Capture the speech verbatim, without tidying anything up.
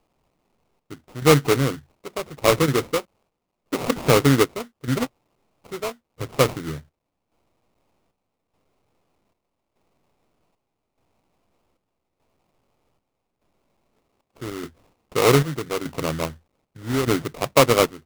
두 번째는 똑같이 다섯 읽었죠? 똑같이 다섯 읽었죠? 그리고 수가 백사십이에요. 그, 어르신들 머리 있잖아. 막, 유연을 이렇게 다 빠져가지고,